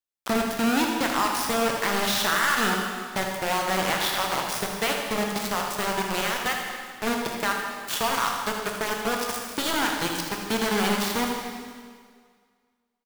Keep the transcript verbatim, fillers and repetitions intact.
Und für mich ja auch so eine Scham hervor, weil er schaut auch so weg und ich schaue so in die Meere. Und ich glaube schon auch, dass das ein großes Thema ist für viele Menschen,